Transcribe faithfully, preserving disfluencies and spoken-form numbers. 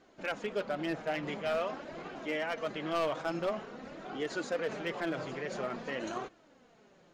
El tráfico también está indicado que ha continuado bajando y eso se refleja en los ingresos de Antel, ¿no?